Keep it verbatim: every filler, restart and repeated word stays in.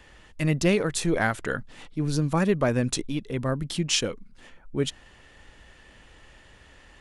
And a day or two after, he was invited by them to eat a barbecued shoat, which